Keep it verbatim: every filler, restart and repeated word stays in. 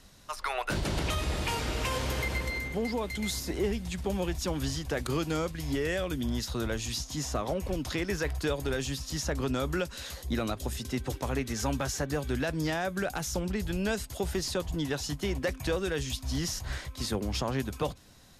Bonjour à tous, Éric Dupond-Moretti en visite à Grenoble hier. Le ministre de la Justice a rencontré les acteurs de la justice à Grenoble. Il en a profité pour parler des ambassadeurs de l'amiable, assemblée de neuf professeurs d'université et d'acteurs de la justice qui seront chargés de porter